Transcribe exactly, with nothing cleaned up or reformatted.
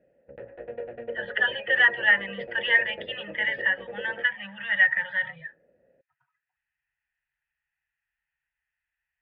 Euskal literaturaren historiarekin interesa dugunontzat liburu erakargarria.